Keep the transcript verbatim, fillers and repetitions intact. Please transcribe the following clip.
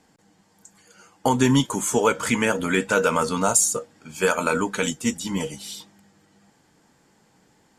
Endémique aux forêts primaires de l'État d'Amazonas vers la localité d'Imeri.